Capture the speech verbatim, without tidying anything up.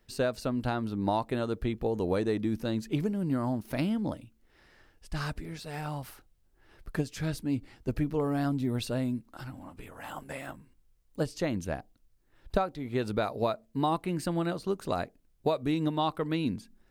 yourself sometimes mocking other people, the way they do things, even in your own family. Stop yourself. Because trust me, the people around you are saying, I don't want to be around them. Let's change that. Talk to your kids about what mocking someone else looks like, what being a mocker means.